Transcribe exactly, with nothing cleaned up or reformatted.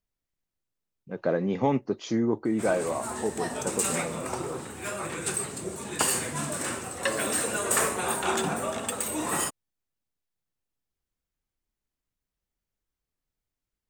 だから日本と中国以外はほぼ行ったことないんですよ。